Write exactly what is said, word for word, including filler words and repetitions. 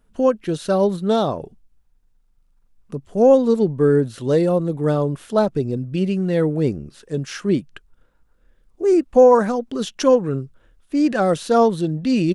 Port yourselves now." The poor little birds lay on the ground flapping and beating their wings, and shrieked, "We poor helpless children, feed ourselves indeed,